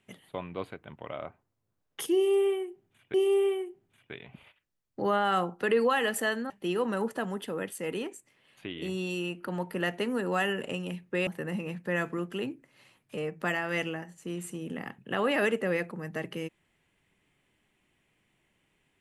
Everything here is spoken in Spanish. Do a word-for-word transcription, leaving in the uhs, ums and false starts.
Son doce temporadas. ¿Qué? Sí, ¿Qué? sí, Wow, pero igual, o sea, no te digo, me gusta mucho ver series sí. y como que la tengo igual en espera, tenés en espera Brooklyn eh, para verla. Sí, sí, la, la voy a ver y te voy a comentar que